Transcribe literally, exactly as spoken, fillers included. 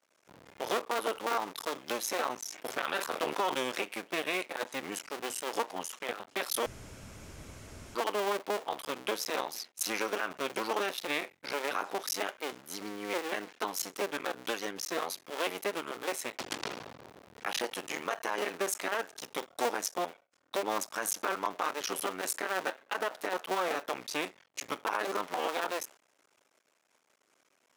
Repose-toi entre deux séances pour permettre à ton corps de récupérer et à tes muscles de se reconstruire. Perso, jour de repos entre deux séances. Si je grimpe deux jours d'affilée, je vais raccourcir et diminuer l'intensité de ma deuxième séance pour éviter de me blesser. Achète du matériel d'escalade qui te correspond. Commence principalement par des chaussons d'escalade adaptés à toi et à ton pied. Tu peux par exemple regarder